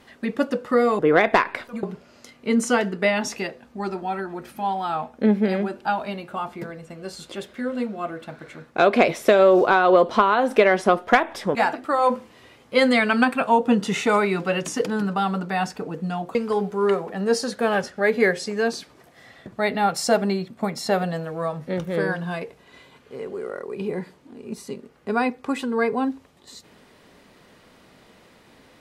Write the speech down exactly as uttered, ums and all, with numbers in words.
We put the probe. Be right back. Inside the basket where the water would fall out, mm-hmm. and without any coffee or anything. This is just purely water temperature. Okay, so uh, we'll pause, get ourselves prepped. We'll got the probe in there, and I'm not going to open to show you, but it's sitting in the bottom of the basket with no single brew. And this is going to, right here, see this? Right now it's seventy point seven in the room, mm-hmm. Fahrenheit. Where are we here? You see? Am I pushing the right one?